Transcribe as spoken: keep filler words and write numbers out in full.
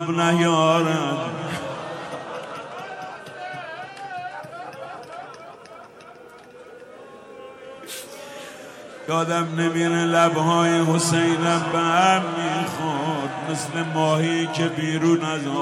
يا رب یادم نمیره لبهای حسینم به هم میخورد مثل ماهی که بیرون از